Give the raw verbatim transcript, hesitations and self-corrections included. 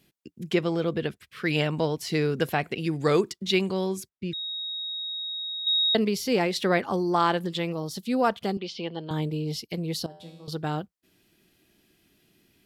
give a little bit of preamble to the fact that you wrote jingles before N B C. I used to write a lot of the jingles. If you watched N B C in the nineties and you saw jingles about